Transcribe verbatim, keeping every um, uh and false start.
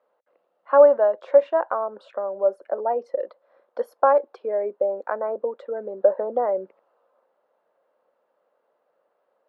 However, Tricia Armstrong was elated, despite Terry being unable to remember her name.